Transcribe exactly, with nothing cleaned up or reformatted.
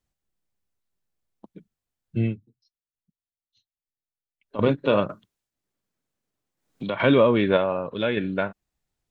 مم. طب انت، ده حلو قوي، ده قليل ده.